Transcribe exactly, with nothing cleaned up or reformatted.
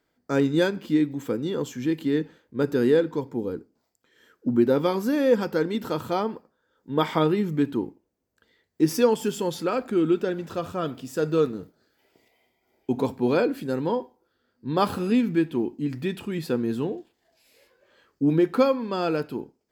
un inyan qui est goufani, un sujet qui est matériel, corporel. Ou bedavar ze hatalmid chacham mahariv beto. Et c'est en ce sens-là que le talmid chacham qui s'adonne au corporel, finalement, mahariv beto, il détruit sa maison, ou mekom ma'alato,